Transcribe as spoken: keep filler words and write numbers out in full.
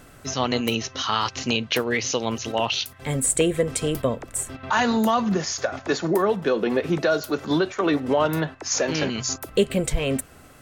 Who's on in these parts near Jerusalem's Lot. And Stephen T. Boltz. I love this stuff, this world building that he does with literally one sentence. Mm. It contains